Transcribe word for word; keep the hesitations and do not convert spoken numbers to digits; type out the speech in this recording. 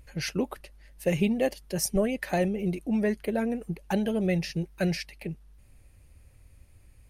verschluckt, verhindert, dass neue Keime in die Umwelt gelangen und andere Menschen anstecken.